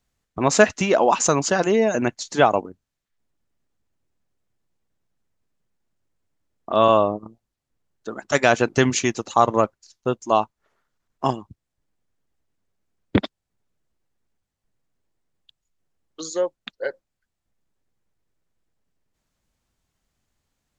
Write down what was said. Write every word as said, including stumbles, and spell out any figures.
نصيحتي او احسن نصيحه ليا انك تشتري عربيه. اه، انت محتاجها عشان تمشي، تتحرك، تطلع. اه، بالظبط.